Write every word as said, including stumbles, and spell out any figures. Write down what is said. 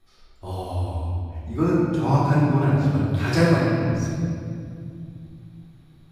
어 이거는 정확한 건 아니지만 가장 많이 먹었어요.